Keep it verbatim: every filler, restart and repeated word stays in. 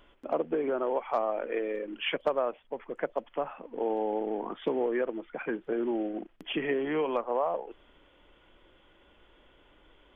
ardaygana waxaa shaqadaas qofka ka qabta oo isagoo yar maskaxdiisa inuu jiheeyo la rabaa